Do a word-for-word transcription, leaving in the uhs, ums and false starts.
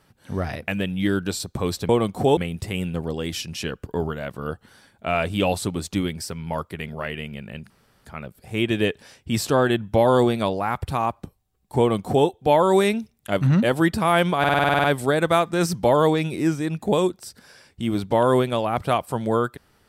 Right. And then you're just supposed to, quote unquote, maintain the relationship or whatever. Uh, he also was doing some marketing writing and, and kind of hated it. He started borrowing a laptop, quote unquote, borrowing. I've, mm-hmm. Every time I, I've read about this, borrowing is in quotes. He was borrowing a laptop from work.